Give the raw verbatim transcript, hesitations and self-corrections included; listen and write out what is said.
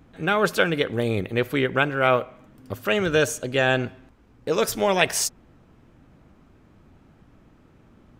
Now we're starting to get rain, and if we render out a frame of this again, it looks more like